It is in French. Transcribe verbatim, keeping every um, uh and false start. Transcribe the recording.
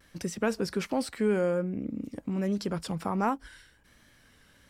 monter ses places parce que je pense que euh, mon ami qui est parti en pharma,